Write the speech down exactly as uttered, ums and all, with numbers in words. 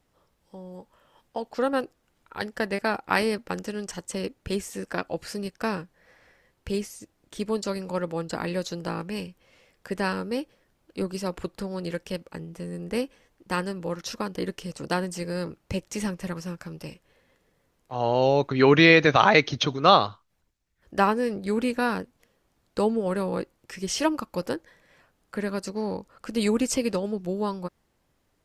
어, 어, 그러면, 아니, 그러니까 내가 아예 만드는 자체 베이스가 없으니까 베이스, 기본적인 거를 먼저 알려준 다음에 그 다음에 여기서 보통은 이렇게 만드는데 나는 뭐를 추가한다 이렇게 해줘. 나는 지금 백지 상태라고 생각하면 돼. 어, 그 요리에 대해서 아예 기초구나. 나는 요리가 너무 어려워. 그게 실험 같거든? 그래가지고, 근데 요리책이 너무 모호한 거야.